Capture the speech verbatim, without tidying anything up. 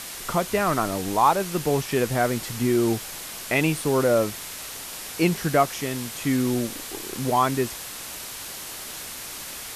cut down on a lot of the bullshit of having to do any sort of introduction to Wanda's